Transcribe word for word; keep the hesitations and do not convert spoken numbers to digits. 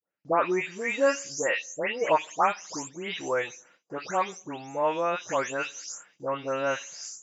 but with reasons that any of us could wish were succumb to moral choices nonetheless.